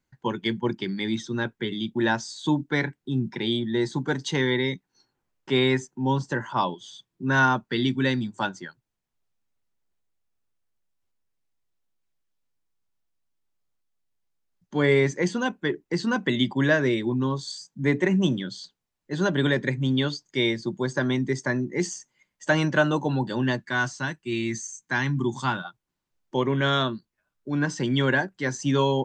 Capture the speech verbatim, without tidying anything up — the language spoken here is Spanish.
¿Por qué? Porque me he visto una película súper increíble, súper chévere, que es Monster House, una película de mi infancia. Pues es una, pe- es una película de unos, de tres niños. Es una película de tres niños que supuestamente están, es, están entrando como que a una casa que está embrujada por una, una señora que ha sido